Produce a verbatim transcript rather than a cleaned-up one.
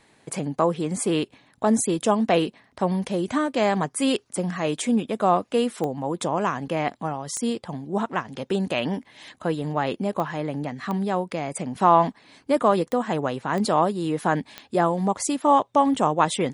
情報顯示，軍事裝備同其他嘅物資正係穿越一個幾乎冇阻攔嘅俄羅斯同烏克蘭嘅邊境。佢認為呢一個係令人堪憂嘅情況，呢一個亦都係違反咗二月份由莫斯科幫助斡旋